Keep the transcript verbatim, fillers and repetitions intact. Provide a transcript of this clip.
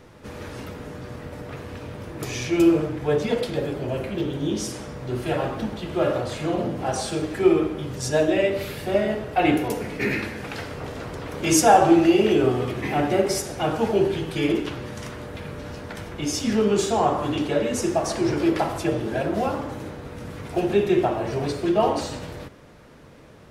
Je dois dire qu'il avait convaincu les ministres de faire un tout petit peu attention à ce qu'ils allaient faire à l'époque. Et ça a donné euh, un texte un peu compliqué. Et si je me sens un peu décalé, c'est parce que je vais partir de la loi, complétée par la jurisprudence,